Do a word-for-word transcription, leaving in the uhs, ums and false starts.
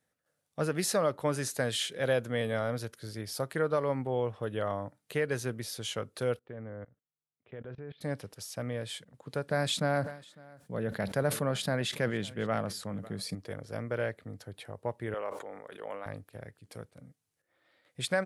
Az a viszonylag konzisztens eredmény a nemzetközi szakirodalomból, hogy a kérdezőbiztosan történő kérdezésnél, tehát a személyes kutatásnál, vagy akár telefonosnál is kevésbé válaszolnak őszintén az emberek, mint hogyha papír alapon vagy online kell kitölteni. És nem